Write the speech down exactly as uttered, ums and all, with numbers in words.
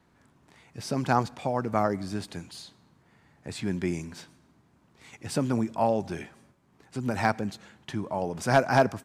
is sometimes part of our existence as human beings. It's something we all do. Something that happens to all of us. I had, I had a